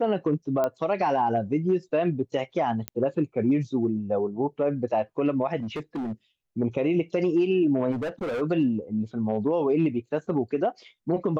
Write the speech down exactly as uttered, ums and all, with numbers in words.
انا كنت بتفرج على على فيديوز فاهم بتحكي عن اختلاف الكاريرز والورك لايف بتاعت كل ما واحد يشفت من من كارير للتاني، ايه المميزات والعيوب ال- اللي في الموضوع وايه اللي بيكتسب وكده. ممكن